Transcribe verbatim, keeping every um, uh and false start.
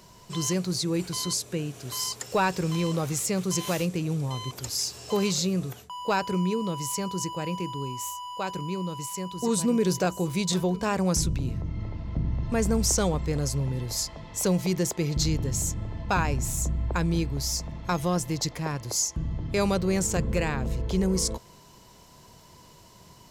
duzentos e oito suspeitos, quatro mil novecentos e quarenta e um óbitos. Corrigindo, quatro mil novecentos e quarenta e dois. quatro mil novecentos e quarenta e dois. Os números da Covid voltaram a subir. Mas não são apenas números. São vidas perdidas, pais, amigos, avós dedicados. É uma doença grave que não escolhe.